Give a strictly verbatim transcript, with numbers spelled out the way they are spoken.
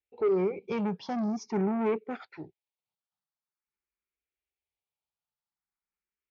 Connu et le pianiste loué partout.